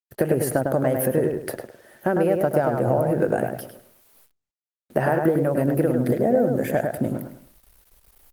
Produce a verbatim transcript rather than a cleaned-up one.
Du har lyssnat på mig förut. Han vet att jag aldrig har huvudvärk. Det här blir nog en grundligare undersökning.